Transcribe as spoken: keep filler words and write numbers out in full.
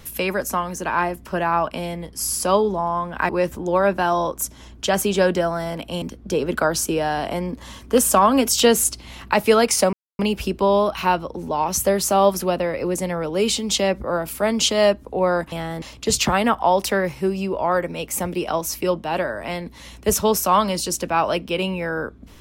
favorite songs that I've put out in so long, I, with Laura Veltz, Jessie Jo Dillon, and David Garcia. And this song, it's just, I feel like so many people have lost themselves, whether it was in a relationship or a friendship, or and just trying to alter who you are to make somebody else feel better. And this whole song is just about like getting your